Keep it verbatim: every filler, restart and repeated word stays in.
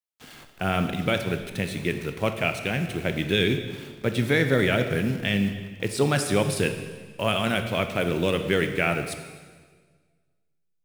Um, you both want to potentially get into the podcast game, which we hope you do, but you're very, very open, and it's almost the opposite. I, I know I play with a lot of very guarded